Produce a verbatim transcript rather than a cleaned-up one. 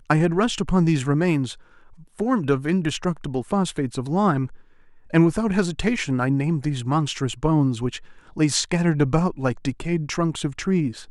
I had rushed upon these remains, formed of indestructible phosphates of lime, and without hesitation I named these monstrous bones which lay scattered about like decayed trunks of trees.